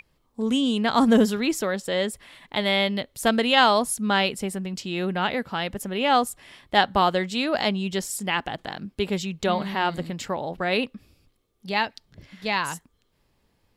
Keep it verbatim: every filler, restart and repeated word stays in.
lean on those resources, and then somebody else might say something to you, not your client, but somebody else that bothered you, and you just snap at them because you don't mm. have the control, right? Yep. Yeah.